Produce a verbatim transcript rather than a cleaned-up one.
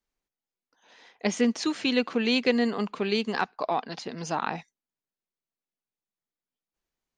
Es sind zu viele Kolleginnen und Kollegen Abgeordnete im Saal.